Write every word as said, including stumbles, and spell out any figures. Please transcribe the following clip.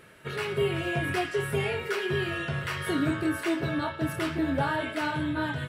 Is that you're safely, so you can scoop him up and scoop him right down my